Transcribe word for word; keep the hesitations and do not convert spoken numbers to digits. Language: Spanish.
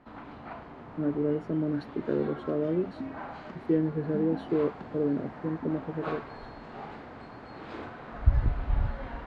La naturaleza monástica de los abades hacía necesaria su ordenación como sacerdotes.